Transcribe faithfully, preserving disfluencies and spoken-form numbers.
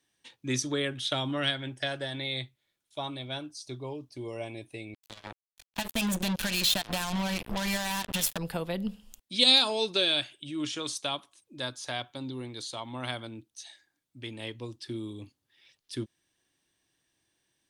this weird summer, haven't had any fun events to go to or anything. Have things been pretty shut down where, where you're at just from COVID? Yeah, all the usual stuff that's happened during the summer haven't been able to to